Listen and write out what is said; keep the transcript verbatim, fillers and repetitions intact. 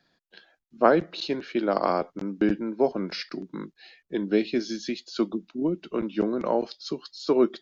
Weibchen vieler Arten bilden Wochenstuben, in welche sie sich zur Geburt und Jungenaufzucht zurückziehen.